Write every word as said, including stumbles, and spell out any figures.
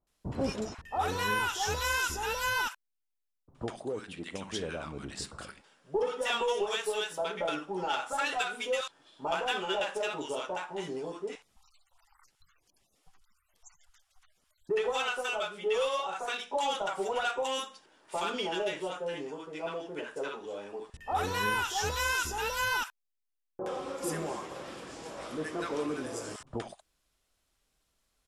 Oh non, pourquoi tu déclenches l'alarme de secret? Madame Nagatia vous attaque numéroté. De quoi la salle de vidéo, à sali compte, à fond la compte, famille n'a pas besoin de numéroté, là mon père n'a pas besoin de numéroté. C'est moi. Pourquoi?